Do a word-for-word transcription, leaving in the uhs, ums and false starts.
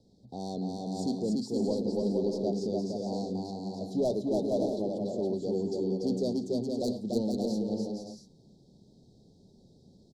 um, sequence that one of the ones we're discussing, and a few other cool products which I'm sure we'll get into. Peter, thank you for joining us.